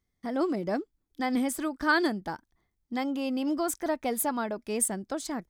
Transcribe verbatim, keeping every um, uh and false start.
Hello madam, ನನ್ ಹೆಸ್ರು ಖಾನ್ ಅಂತ. ನಂಗೆ ನಿಮ್ಗೋಸ್ಕರ ಕೆಲ್ಸ ಮಾಡೋಕೆ ಸಂತೋಷ ಆಗ್ತಿದೆ.